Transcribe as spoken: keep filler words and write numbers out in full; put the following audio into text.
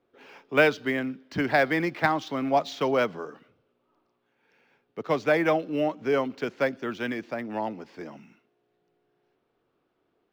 lesbian to have any counseling whatsoever because they don't want them to think there's anything wrong with them.